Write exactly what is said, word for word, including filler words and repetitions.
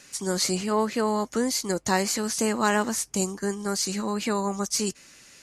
つの指標表を分子の対称性を表す点群の指標表を用い